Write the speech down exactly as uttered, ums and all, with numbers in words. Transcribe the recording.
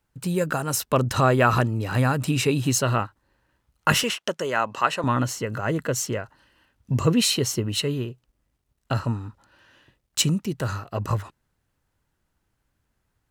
यक्षगानस्पर्धायाः न्यायाधीशैः सह अशिष्टतया भाषमाणस्य गायकस्य भविष्यस्य विषये अहं चिन्तितः अभवम्।